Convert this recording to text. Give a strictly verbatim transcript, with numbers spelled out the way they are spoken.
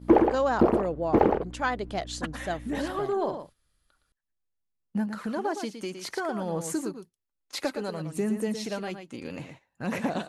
Go out for a walk and try to catch some なるほ self-respect. ど。なんか船橋って市川のすぐ近くなのに全然知らないっていうね。なんか